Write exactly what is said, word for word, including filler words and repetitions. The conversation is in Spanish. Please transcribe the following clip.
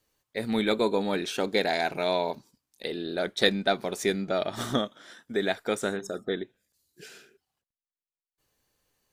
Es muy loco como el Joker agarró el ochenta por ciento de las cosas de esa peli.